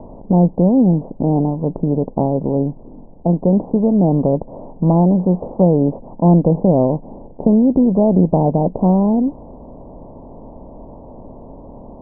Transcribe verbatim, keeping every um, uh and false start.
"My things," Anna repeated idly, and then she remembered Moniza's phrase on the hill, "Can you be ready by that time?"